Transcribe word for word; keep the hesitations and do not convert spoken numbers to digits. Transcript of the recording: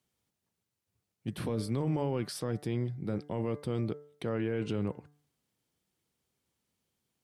It was no more exciting than overturned carriage journal.